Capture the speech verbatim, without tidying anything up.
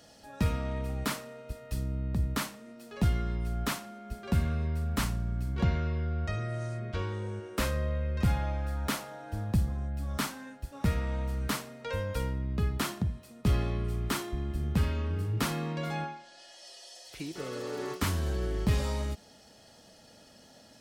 People.